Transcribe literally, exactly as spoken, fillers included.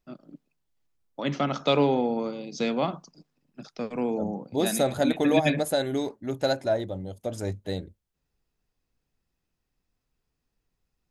وينفع نختاروا زي بعض؟ طب نختاروا بص، يعني هنخلي كل واحد مثلا له له ثلاث لعيبه انه يختار زي التاني.